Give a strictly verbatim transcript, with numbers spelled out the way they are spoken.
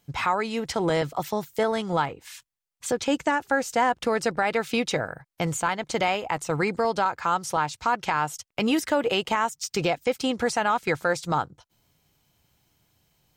empower you to live a fulfilling life. So take that first step towards a brighter future and sign up today at Cerebral.com slash podcast and use code ACAST to get fifteen percent off your first month.